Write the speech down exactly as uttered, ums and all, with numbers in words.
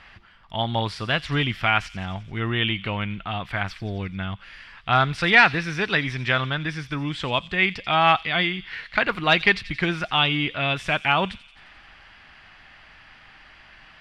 almost. So that's really fast now. We're really going uh, fast forward now. Um, so yeah, this is it, ladies and gentlemen. This is the Russo update. Uh, I kind of like it because I uh, set out